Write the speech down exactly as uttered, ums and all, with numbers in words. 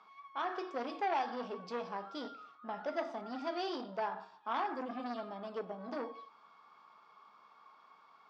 ಆಕೆ ತ್ವರಿತವಾಗಿ ಹೆಜ್ಜೆ ಹಾಕಿ ಮಠದ ಸನಿಹವೇ ಇದ್ದ ಆ ಗೃಹಿಣಿಯ ಮನೆಗೆ ಬಂದು